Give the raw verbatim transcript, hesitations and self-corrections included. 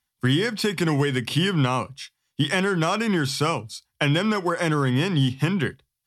For ye have taken away the key of knowledge. Ye enter not in yourselves, and them that were entering in ye hindered.